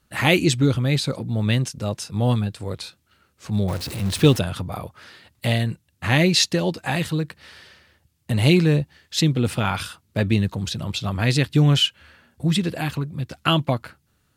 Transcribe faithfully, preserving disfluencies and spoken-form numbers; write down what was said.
Hij is burgemeester op het moment dat Mohammed wordt vermoord in het speeltuingebouw. En hij stelt eigenlijk een hele simpele vraag bij binnenkomst in Amsterdam. Hij zegt, jongens, hoe zit het eigenlijk met de aanpak